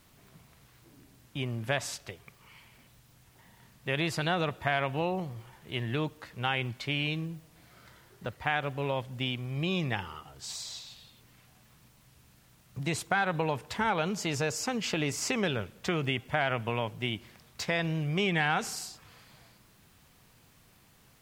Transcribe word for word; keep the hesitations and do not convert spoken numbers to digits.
investing. There is another parable in Luke nineteen, the parable of the minas. This parable of talents is essentially similar to the parable of the ten minas.